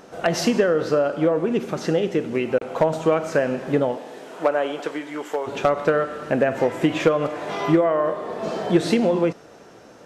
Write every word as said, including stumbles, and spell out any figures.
I see there's uh, you are really fascinated with uh, constructs, and you know, when I interviewed you for character and then for fiction, you are you seem always